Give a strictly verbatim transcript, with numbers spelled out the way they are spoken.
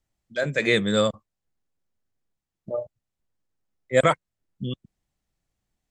ده انت جامد اه. آه. يا راح.